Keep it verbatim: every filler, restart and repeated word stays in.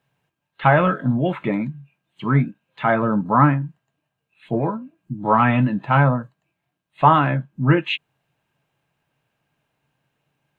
Tyler and Wolfgang. three. Tyler and Brian. four. Brian and Tyler. five. Rich